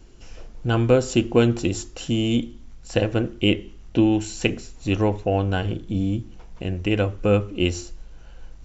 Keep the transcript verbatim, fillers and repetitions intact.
Number sequence IS T seven eight two six Zero four nine E and Date of birth IS